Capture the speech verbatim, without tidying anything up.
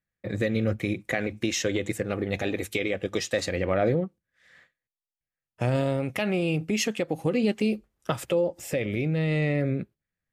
Δεν είναι ότι κάνει πίσω γιατί θέλει να βρει μια καλύτερη ευκαιρία το είκοσι τέσσερα, για παράδειγμα. Ε, κάνει πίσω και αποχωρεί γιατί αυτό θέλει. Είναι